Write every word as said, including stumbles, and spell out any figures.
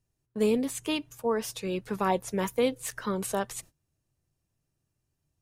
Landscape forestry provides methods, concepts,